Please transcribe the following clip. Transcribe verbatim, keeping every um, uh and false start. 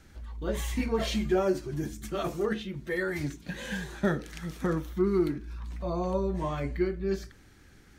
Let's see what she does with this stuff, where she buries her, her food. Oh my goodness.